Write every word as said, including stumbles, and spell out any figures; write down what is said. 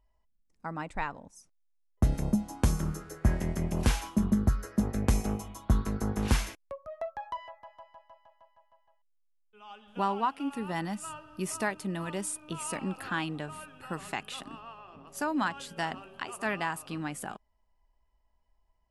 are my travels. While walking through Venice, you start to notice a certain kind of perfection. So much that I started asking myself,